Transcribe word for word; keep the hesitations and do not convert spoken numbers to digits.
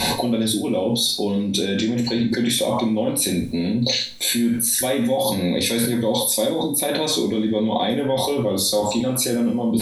aufgrund deines Urlaubs und äh, dementsprechend könntest du ab dem neunzehnten für zwei Wochen, ich weiß nicht, ob du auch zwei Wochen Zeit hast oder lieber nur eine Woche, weil es auch finanziell dann immer ein bisschen